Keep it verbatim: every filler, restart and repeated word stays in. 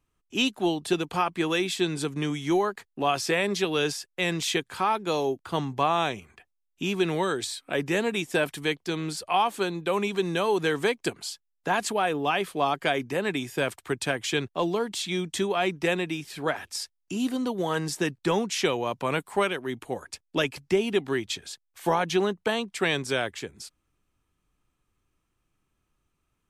equal to the populations of New York, Los Angeles, and Chicago combined. Even worse, identity theft victims often don't even know they're victims. That's why LifeLock Identity Theft Protection alerts you to identity threats, even the ones that don't show up on a credit report, like data breaches, fraudulent bank transactions,